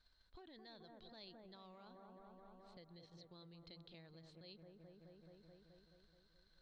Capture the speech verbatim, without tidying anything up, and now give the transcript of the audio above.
Put another plate, Nora, said Missus Wilmington carelessly.